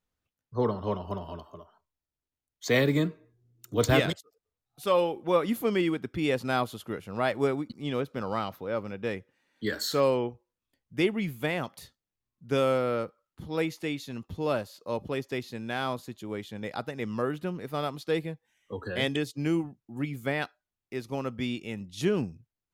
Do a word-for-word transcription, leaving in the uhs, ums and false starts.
Hold on, hold on, hold on, hold on, hold on. Say it again. What's happening? Yeah. So, well, you familiar with the P S Now subscription, right? Well, we, you know, it's been around forever and a day. Yes. So they revamped the PlayStation Plus or PlayStation Now situation. They, I think they merged them, if I'm not mistaken. Okay. And this new revamp is going to be in June.